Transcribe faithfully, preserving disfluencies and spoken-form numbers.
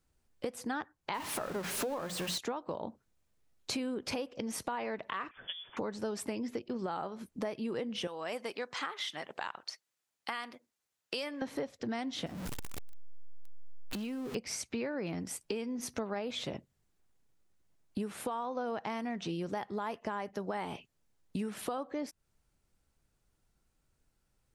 It's not effort or force or struggle to take inspired action towards those things that you love, that you enjoy, that you're passionate about. And in the fifth dimension, you experience inspiration. You follow energy. You let light guide the way. You focus